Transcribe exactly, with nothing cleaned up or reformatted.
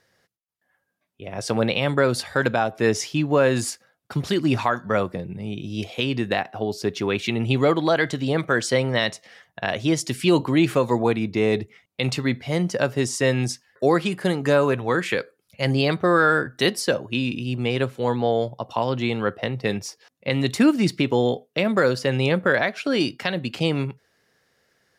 Yeah, so when Ambrose heard about this, he was completely heartbroken. He, he hated that whole situation, and he wrote a letter to the emperor saying that uh, he has to feel grief over what he did and to repent of his sins, or he couldn't go and worship. And the emperor did so. He he made a formal apology and repentance. And the two of these people, Ambrose and the emperor, actually kind of became